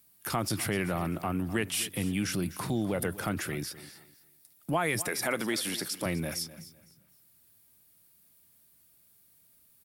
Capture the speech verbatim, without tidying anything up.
concentrated on, on rich and usually cool weather countries. Why is this? How do the researchers explain this?